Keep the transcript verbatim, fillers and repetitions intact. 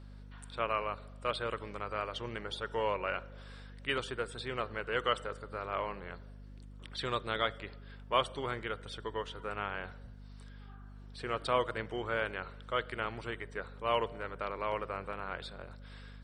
saadaan olla taas seurakuntana täällä sun nimessä koolla. Ja kiitos siitä, että sä siunat meitä jokaista, jotka täällä on. Ja siunat nämä kaikki vastuuhenkilöt tässä kokouksessa tänään. Ja siunat Saukatin puheen ja kaikki nämä musiikit ja laulut, mitä me täällä lauletaan tänään, Isä. Ja